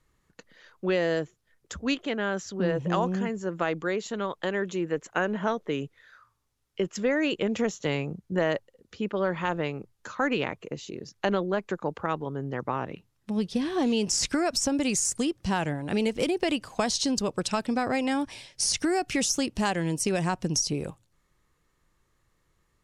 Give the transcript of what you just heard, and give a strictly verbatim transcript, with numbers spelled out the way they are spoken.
with tweaking us with mm-hmm. all kinds of vibrational energy that's unhealthy, it's very interesting that people are having cardiac issues, an electrical problem in their body. Well, yeah, I mean, screw up somebody's sleep pattern. I mean, if anybody questions what we're talking about right now, screw up your sleep pattern and see what happens to you.